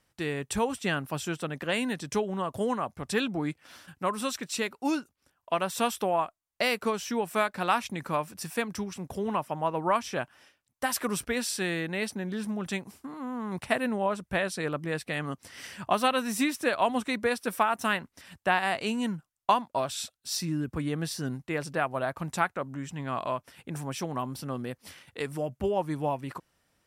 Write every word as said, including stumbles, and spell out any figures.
øh, toastjern fra Søstrene Grene til to hundrede kroner på tilbud. Når du så skal tjekke ud, og der så står A K syvogfyrre Kalashnikov til fem tusind kroner fra Mother Russia, der skal du spidse øh, næsen en lille smule ting. Hmm, kan det nu også passe, eller bliver jeg skammet? Og så er der det sidste, og måske bedste fartegn. Der er ingen om os side på hjemmesiden. Det er altså der, hvor der er kontaktoplysninger og information om sådan noget med, øh, hvor bor vi, hvor vi